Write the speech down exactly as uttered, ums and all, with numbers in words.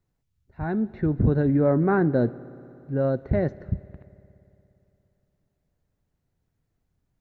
Time to put your mind to the test.